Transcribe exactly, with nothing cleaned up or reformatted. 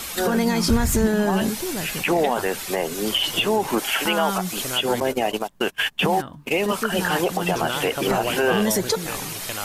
お願いします。はい、今日はですね、西調布釣ヶ丘一丁目にあります調布平和会館にお邪魔しています。ごめんなさい、ちょっと